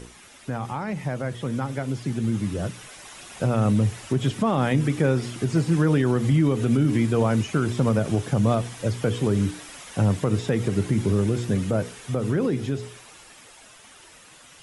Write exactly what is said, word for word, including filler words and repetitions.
Now, I have actually not gotten to see the movie yet, um, which is fine because this isn't really a review of the movie, though I'm sure some of that will come up, especially uh, for the sake of the people who are listening. But, but really just